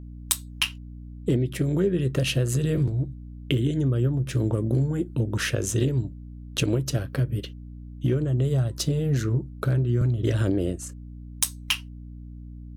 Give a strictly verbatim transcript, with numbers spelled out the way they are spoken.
Emicungwa ebiri etashaziremu eri enyuma y'omucungwa gumwe ogushaziremu kimwe kya kabiri yoona neya kyenju kandi yoona eri aha meeza.